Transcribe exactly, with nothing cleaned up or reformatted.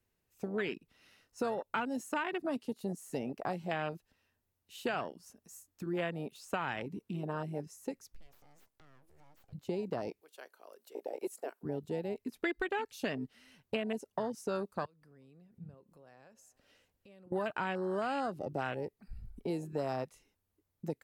Three. So on the side of my kitchen sink, I have shelves, three on each side, and I have six pieces of jadeite, which I call it jadeite. It's not real jadeite, it's reproduction. And it's also called green milk glass. And what I love about it is that the